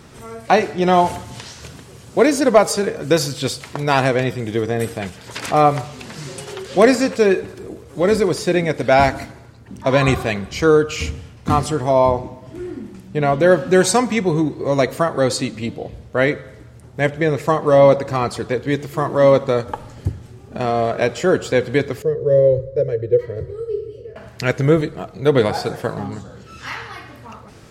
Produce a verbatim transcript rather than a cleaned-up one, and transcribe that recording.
I, you know, what is it about sitting? This is just not have anything to do with anything. Um, what is it to? What is it with sitting at the back of anything? Church, concert hall. You know, there there are some people who are like front row seat people, right? They have to be in the front row at the concert. They have to be at the front row at the uh, at church. They have to be at the front row. That might be different. At the movie, uh, nobody likes to sit in the front row.